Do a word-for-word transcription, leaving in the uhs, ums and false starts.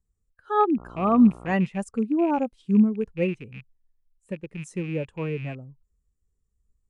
"Come, come, Francesco, you are out of humour with waiting," said the conciliatory Nello.